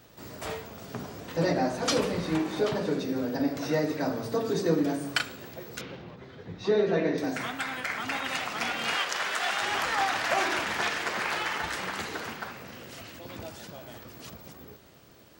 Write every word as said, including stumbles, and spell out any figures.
ただいま佐藤選手負傷箇所治療のため試合時間をストップしております。試合を再開します。